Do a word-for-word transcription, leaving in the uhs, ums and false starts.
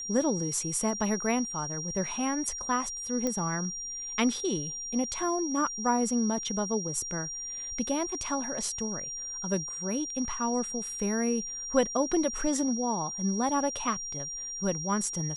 Little Lucy sat by her grandfather with her hands clasped through his arm, and he, in a tone not rising much above a whisper, began to tell her a story of a great and powerful fairy who had opened a prison wall and let out a captive who had once done the